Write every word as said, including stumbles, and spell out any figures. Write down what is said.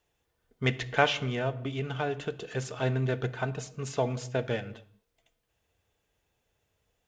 Mit "Kashmir" beinhaltet es einen der bekanntesten Songs der Band.